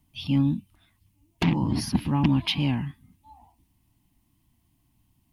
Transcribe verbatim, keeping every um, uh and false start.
Ting rose from a chair.